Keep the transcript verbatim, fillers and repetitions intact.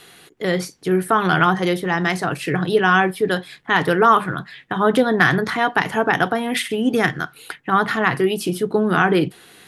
呃，就是放了，然后他就去来买小吃，然后一来二去的，他俩就唠上了。然后这个男的他要摆摊儿摆到半夜十一点呢，然后他俩就一起去公园里